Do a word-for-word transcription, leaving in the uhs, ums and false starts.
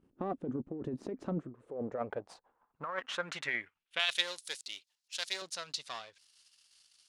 Hartford reported six hundred reformed drunkards. Norwich seventy-two. Fairfield fifty. Sheffield seventy-five.